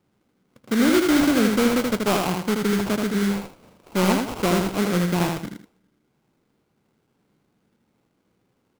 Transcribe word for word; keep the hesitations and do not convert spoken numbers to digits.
The medication and social support activities strategies for stress and anxiety.